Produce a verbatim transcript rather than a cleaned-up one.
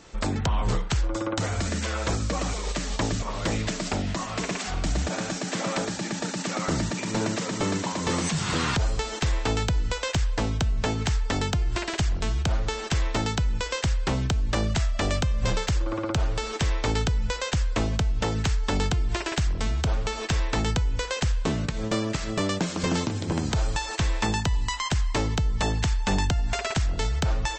tomorrow. Grab another bottle, party with tomorrow. Fast cars, superstars, kingdoms of tomorrow.